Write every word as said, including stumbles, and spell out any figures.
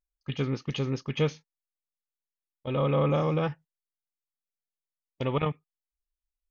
escuchas? ¿Me escuchas? ¿Me escuchas? Hola, hola, hola, hola. Bueno, bueno.